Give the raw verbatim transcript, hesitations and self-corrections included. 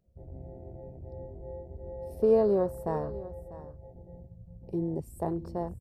Feel yourself in the center